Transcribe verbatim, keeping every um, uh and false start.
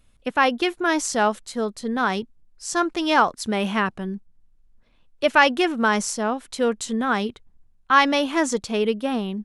If I give myself till tonight, something else may happen. If I give myself till tonight, I may hesitate again.